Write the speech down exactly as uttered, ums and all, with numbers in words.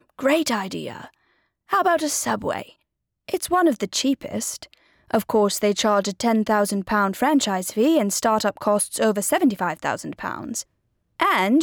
Great idea. How about a subway? It's one of the cheapest. Of course, they charge a ten thousand pounds franchise fee and startup costs over seventy-five thousand pounds. And